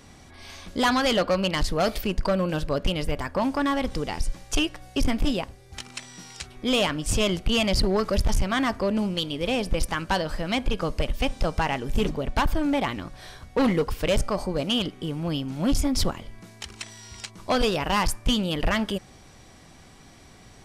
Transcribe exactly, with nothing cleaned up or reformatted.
La modelo combina su outfit con unos botines de tacón con aberturas, chic y sencilla. Lea Michele tiene su hueco esta semana con un mini dress de estampado geométrico perfecto para lucir cuerpazo en verano, un look fresco, juvenil y muy muy sensual. Odeya Rush tiñe el ranking